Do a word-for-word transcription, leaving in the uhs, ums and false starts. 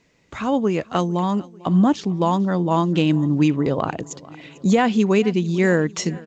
Probably a long a much longer long game than we realized. Yeah, he waited a year to